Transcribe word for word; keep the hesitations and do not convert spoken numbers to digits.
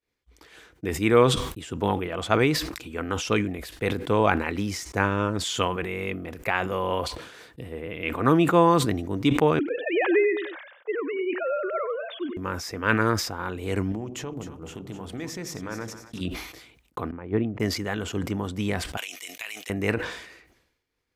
Deciros, y supongo que ya lo sabéis, que yo no soy un experto analista sobre mercados eh, económicos de ningún tipo. Más semanas a leer mucho, bueno, los últimos meses, semanas y con mayor intensidad en los últimos días para intentar entender